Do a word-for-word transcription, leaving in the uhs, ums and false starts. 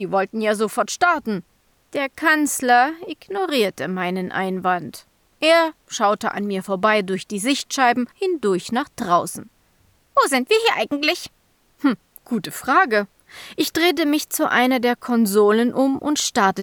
Die wollten ja sofort starten.« Der Kanzler ignorierte meinen Einwand. Er schaute an mir vorbei durch die Sichtscheiben hindurch nach draußen. »Wo sind wir hier eigentlich?« »Hm, gute Frage.« Ich drehte mich zu einer der Konsolen um und starrte